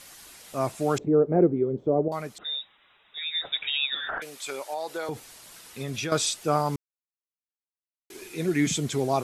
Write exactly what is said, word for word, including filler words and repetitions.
uh, for us here at Meadowview. And so I wanted to to Aldo and just um, introduce him to a lot of